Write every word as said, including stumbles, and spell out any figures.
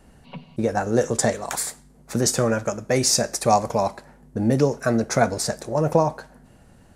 you get that little tail off. For this tone I've got the bass set to twelve o'clock, the middle and the treble set to one o'clock,